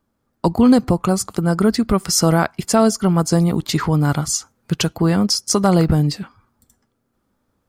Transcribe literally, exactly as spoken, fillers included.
Ogólny poklask wynagrodził profesora i całe zgromadzenie ucichło naraz, wyczekując, co dalej będzie.